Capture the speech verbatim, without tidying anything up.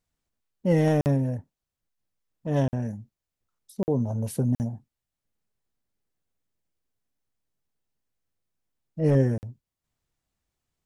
ええ、ええ、そうなんですね。ええ、